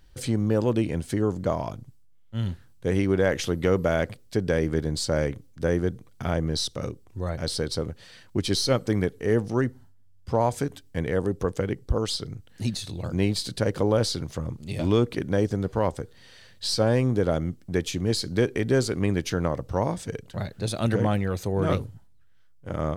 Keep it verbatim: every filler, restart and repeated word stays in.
humility and fear of God, mm. that he would actually go back to David and say, David, I misspoke. Right. I said something, which is something that every prophet and every prophetic person needs to learn, needs to take a lesson from. Yeah. Look at Nathan the prophet. Saying that I'm that you miss it, it doesn't mean that you're not a prophet. Right. Doesn't undermine okay? your authority. No. Uh,